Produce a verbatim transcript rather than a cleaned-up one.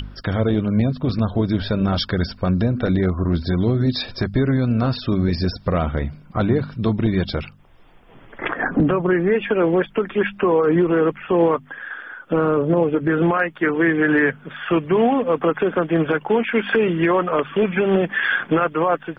З району Менску знаходзіўся наш корэспандэнт Олег Груздзіловіч. Цяпер ён на сувязі з Прагай. Олег, добрый вечер. Добрый вечер. Вот только что Юрия Рябцова знову без майки вывели в суду. Процесс над ним закончился, и он осудженный на двадцать